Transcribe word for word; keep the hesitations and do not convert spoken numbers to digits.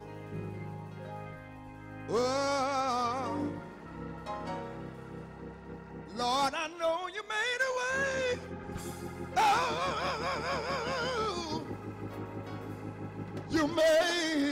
Oh, Lord, I know you made a way. Oh, you made